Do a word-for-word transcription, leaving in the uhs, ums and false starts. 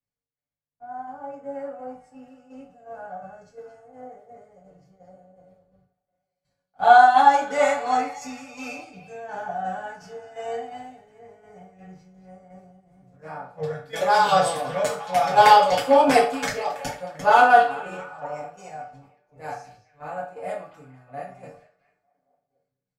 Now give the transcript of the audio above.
Haydi ojcida dziedzie, haydi ojcida dziedzie. Bravo, bravo, bravo, come ti hvala ti, hvala ti emotivno,